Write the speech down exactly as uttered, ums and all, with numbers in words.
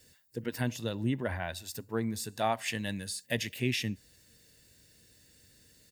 the potential that Libra has is to bring this adoption and this education